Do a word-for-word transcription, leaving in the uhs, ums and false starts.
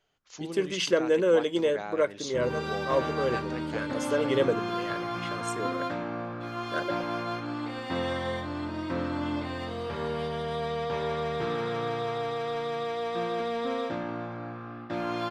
Bitirdi işlemlerini, öyle yine bıraktım yerden aldım öyle. Yani hastaneye giremedim bile yani şahsi olarak. Yani